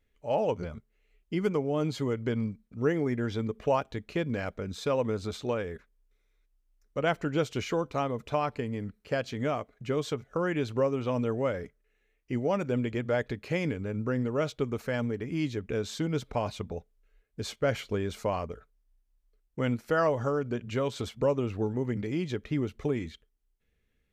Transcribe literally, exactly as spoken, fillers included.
all of them, even the ones who had been ringleaders in the plot to kidnap and sell him as a slave. But after just a short time of talking and catching up, Joseph hurried his brothers on their way. He wanted them to get back to Canaan and bring the rest of the family to Egypt as soon as possible, especially his father. When Pharaoh heard that Joseph's brothers were moving to Egypt, he was pleased.